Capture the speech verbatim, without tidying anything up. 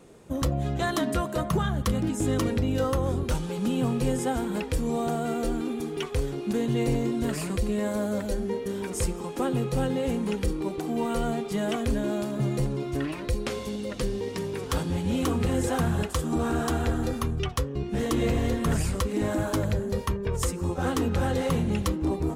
yanatoka kwake akisema ndio. Ameniongeza hatua, mbele nasogea, siko pale pale nilipokuwa jana. Ameniongeza hatua, mbele nasogea, siko pale pale nilipokuwa